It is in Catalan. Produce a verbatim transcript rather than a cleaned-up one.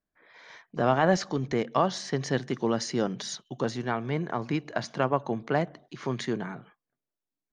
De vegades conté os sense articulacions, ocasionalment el dit es troba complet i funcional.